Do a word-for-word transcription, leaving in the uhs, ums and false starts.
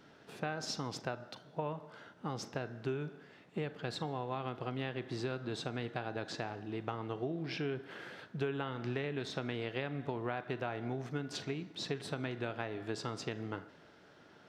face en stade trois, en stade deux, et après ça, on va avoir un premier épisode de sommeil paradoxal. Les bandes rouges de l'anglais, le sommeil R E M pour Rapid Eye Movement Sleep, c'est le sommeil de rêve essentiellement.